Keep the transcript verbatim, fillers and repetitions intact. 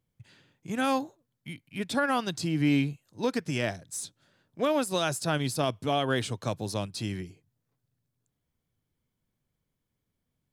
You know, you, you turn on the T V, look at the ads. When was the last time you saw biracial couples on T V?